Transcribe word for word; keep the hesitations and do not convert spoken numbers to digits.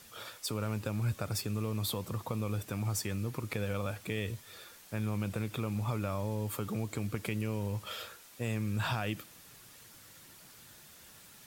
seguramente vamos a estar haciéndolo nosotros cuando lo estemos haciendo, porque de verdad es que en el momento en el que lo hemos hablado fue como que un pequeño eh, hype.